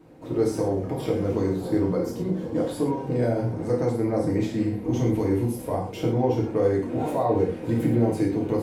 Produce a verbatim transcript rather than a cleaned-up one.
które są potrzebne województwie lubelskim i absolutnie za każdym razem, jeśli Urząd Województwa przedłoży projekt uchwały likwidującej tą procedurę,